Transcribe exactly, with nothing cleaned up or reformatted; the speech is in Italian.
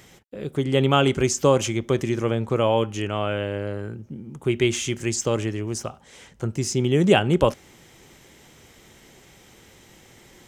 eh, quegli animali preistorici che poi ti ritrovi ancora oggi, no? Eh, quei pesci preistorici di questo ha tantissimi milioni di anni. Poi